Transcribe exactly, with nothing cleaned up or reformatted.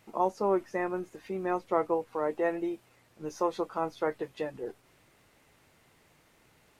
also examines the female struggle for identity and the social construct of gender.